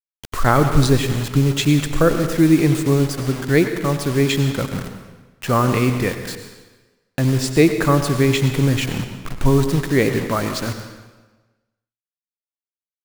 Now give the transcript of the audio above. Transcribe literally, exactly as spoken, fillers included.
Proud position has been achieved partly through the influence of the great conservation governor, John A. Dix, and the State Conservation Commission proposed and created by his